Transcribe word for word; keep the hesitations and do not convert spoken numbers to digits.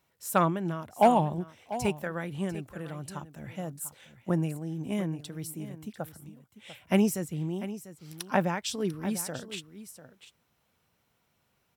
Some, and not Some all, and not all, take their right hand and put it on top of their heads when they lean in to receive a tikka from you. And he says, Amy, I've actually researched